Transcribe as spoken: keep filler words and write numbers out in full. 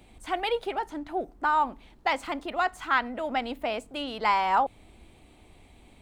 ฉันไม่ได้คิดว่าฉันถูกต้องแต่ฉันคิดว่าฉันดู manifest ดีแล้ว